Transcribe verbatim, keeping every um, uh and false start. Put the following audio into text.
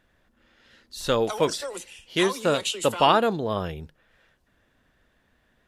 So, I folks, here's the, the bottom line.